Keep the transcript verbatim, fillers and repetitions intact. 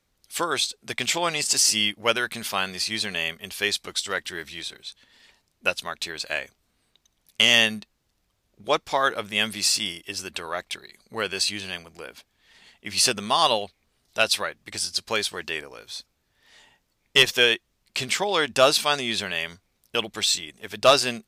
First, the controller needs to see whether it can find this username in Facebook's directory of users. That's marked here as A. And what part of the M V C is the directory where this username would live? If you said the model, that's right, because it's a place where data lives. If the controller does find the username, it'll proceed. If it doesn't,